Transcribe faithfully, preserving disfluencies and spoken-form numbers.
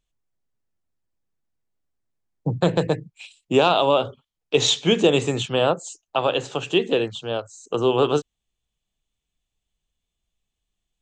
Ja, aber es spürt ja nicht den Schmerz, aber es versteht ja den Schmerz. Also, was,